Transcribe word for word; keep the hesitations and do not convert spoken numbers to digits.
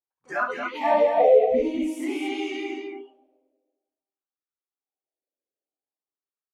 W K A B C